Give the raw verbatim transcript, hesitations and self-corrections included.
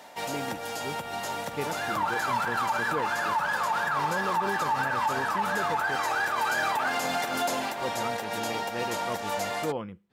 l'ellisse, che racchiude un po' tutto questo. Non l'ho voluta chiamare solo Sigle perché proprio anche delle vere e proprie canzoni,